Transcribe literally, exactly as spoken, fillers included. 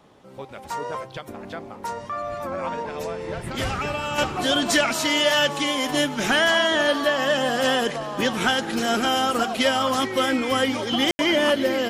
خذ نفس خذ نفس جمع جمع يا عرب ترجع شي اكيد بحالك بيضحك نهارك يا وطن ويليلك